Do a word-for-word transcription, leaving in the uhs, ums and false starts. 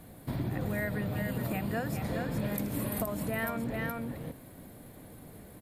wherever the cam goes, goes, and falls down, down.